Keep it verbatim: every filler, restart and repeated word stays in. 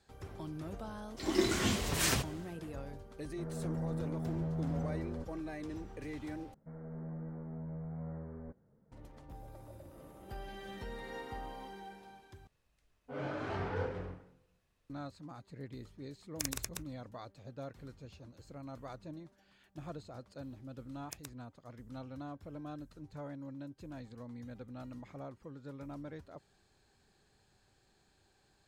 On mobile, on radio. إذا تسمعوا لكم بموبايل أونلاين راديو. ناس سمعت راديو سبيس لومي سوني أربعة حدار كل تشن إسران أربعة تاني نحد ساعات نحمد بنا حيزنا تقربنا لنا فلما نتنتوين وننتنا يزلومي مدبنا نمحلال فول زلنا مريت أف